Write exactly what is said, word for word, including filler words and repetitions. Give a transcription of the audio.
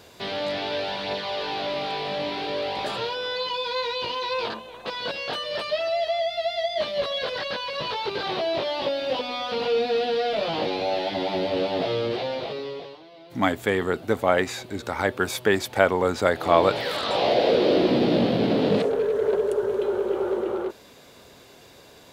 My favorite device is the hyperspace pedal, as I call it.